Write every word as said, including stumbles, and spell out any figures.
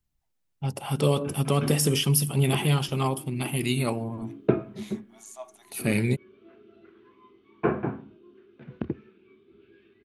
هت- هتقعد هتقعد تحسب الشمس في أنهي ناحية عشان أقعد في الناحية دي أو بالظبط كده. تفهمني.